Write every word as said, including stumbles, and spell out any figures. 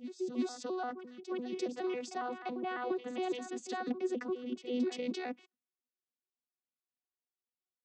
You so up when you did them yourself, and now the fancy system is a complete game changer.